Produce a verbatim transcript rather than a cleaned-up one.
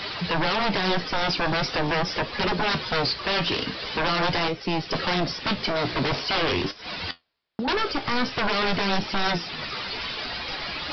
The Raleigh Diocese released a list of credible close clergy. The Raleigh Diocese declined to speak to me for this series. I wanted to ask the Raleigh Diocese,